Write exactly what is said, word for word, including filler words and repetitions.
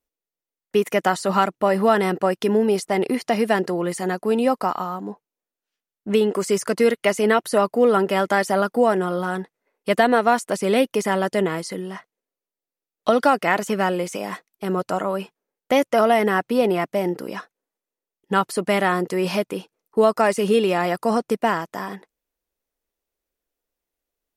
Pitkätassu harppoi huoneen poikki mumisten yhtä hyvän tuulisena kuin joka aamu. Vinkusisko tyrkkäsi napsua kullankeltaisella kuonollaan, ja tämä vastasi leikkisällä tönäisyllä. Olkaa kärsivällisiä, emo torui. Te ette ole enää pieniä pentuja. Napsu perääntyi heti, huokaisi hiljaa ja kohotti päätään.